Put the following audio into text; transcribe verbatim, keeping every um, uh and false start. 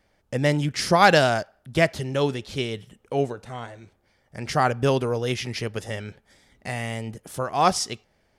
And then you try to get to know the kid over time and try to build a relationship with him. And for us, it,